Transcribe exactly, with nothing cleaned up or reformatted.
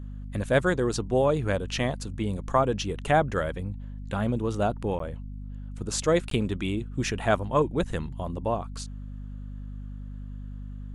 And if ever there was a boy who had a chance of being a prodigy at cab driving, Diamond was that boy. For the strife came to be who should have him out with him on the box.